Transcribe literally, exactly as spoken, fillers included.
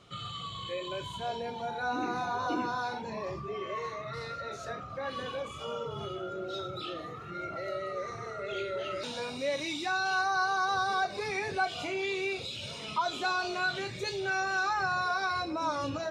नस्ल मरान दिए शक्ल रसूल दिए मेरी याद रखी अजान विच ना